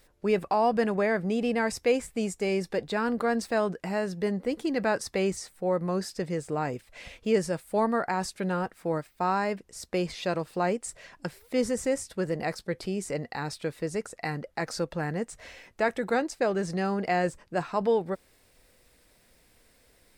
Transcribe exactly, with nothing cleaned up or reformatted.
We have all been aware of needing our space these days, but John Grunsfeld has been thinking about space for most of his life. He is a former astronaut for five space shuttle flights, a physicist with an expertise in astrophysics and exoplanets. Doctor Grunsfeld is known as the Hubble